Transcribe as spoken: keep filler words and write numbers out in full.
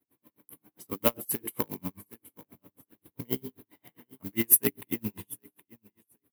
So that's it from, it from me. Basic in